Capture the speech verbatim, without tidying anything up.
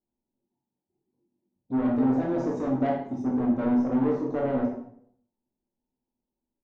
Durante los años sesenta y setenta desarrolló su carrera